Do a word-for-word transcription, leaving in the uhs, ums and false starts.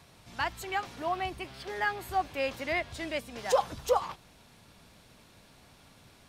맞춤형 로맨틱 신랑 수업 데이트를 준비했습니다. 쫙! 쫙!